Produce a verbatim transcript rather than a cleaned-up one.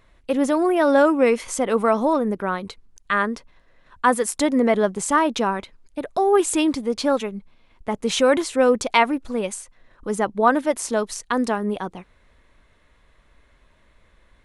It was only a low roof set over a hole in the ground, and, as it stood in the middle of the side yard, it always seemed to the children that the shortest road to every place was up one of its slopes and down the other.